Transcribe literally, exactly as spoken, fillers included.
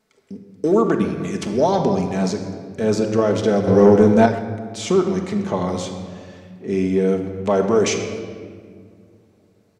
orbiting, it's wobbling as it, as it drives down the road, and that certainly can cause a uh, vibration.